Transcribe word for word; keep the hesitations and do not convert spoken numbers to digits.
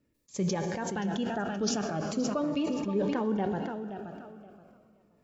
Sejak kapan kitab pusaka Cukong Pit kau dapat?